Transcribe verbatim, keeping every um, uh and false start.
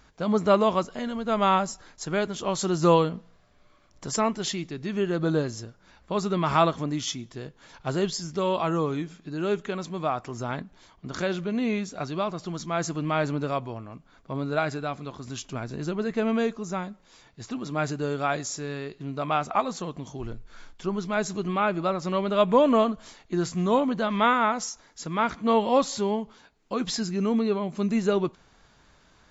Da muss der Loch als einer mit der Maas, sie wird nicht außer der Säure. Interessante Schiete, die wir Rebeleze. Was ist der Mahalach von die Schiete? Also selbst ist da ein Räuf, in der Räuf kann es mit Wattel sein, und der Cheshben ist, also überhaupt hast du mit Meise von Meise mit der Rabbonon, weil man der Reise darf man doch nicht schmeißen, ist aber der kann Mekel sein. Ist du mit Meise der Reise, in der Maas, alle Sorten Chulen. Du mit Meise von Meise, wie war das noch mit der Rabbonon, ist es nur mit der Maas, sie macht nur auch so, ob es ist genommen geworden von dieselbe